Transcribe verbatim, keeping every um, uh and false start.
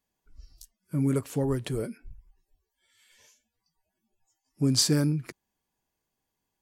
And we look forward to it. When sin